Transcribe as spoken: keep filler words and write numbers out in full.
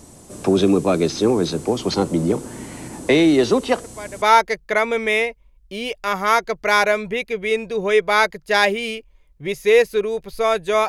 Posez-moi pas la question, je sais pas, soixante millions. Et les autres पढ़बाक क्रम में ई अहाँक प्रारंभिक बिंदु होयबाक चाही, विशेष रूप सँ जँ